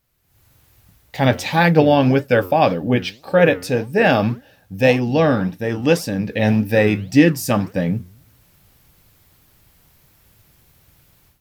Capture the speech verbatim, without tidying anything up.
kind of tagged along with their father, which, credit to them, they learned, they listened, and they did something